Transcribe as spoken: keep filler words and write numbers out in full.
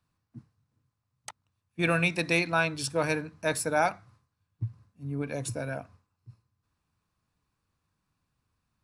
If you don't need the date line, just go ahead and X it out, and you would X that out.